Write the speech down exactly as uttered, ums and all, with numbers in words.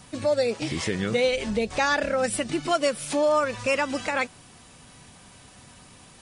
tipo de, sí, señor. de, de carro, ese tipo de Ford que era muy característico.